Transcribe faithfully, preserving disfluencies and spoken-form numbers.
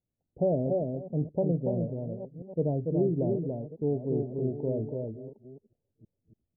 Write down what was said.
pears and pomegranates, but I do like strawberries or grapes.